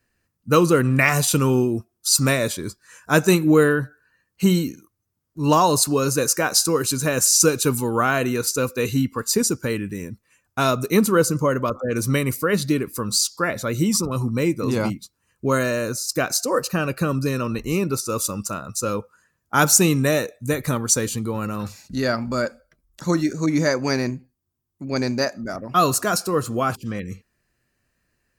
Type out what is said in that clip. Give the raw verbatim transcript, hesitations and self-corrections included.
Those are national smashes. I think where he lost was that Scott Storch just has such a variety of stuff that he participated in. Uh, the interesting part about that is Mannie Fresh did it from scratch. Like, he's the one who made those yeah. beats. Whereas Scott Storch kind of comes in on the end of stuff sometimes. So I've seen that that conversation going on. Yeah, but who you who you had winning winning that battle? Oh, Scott Storch watched Mannie.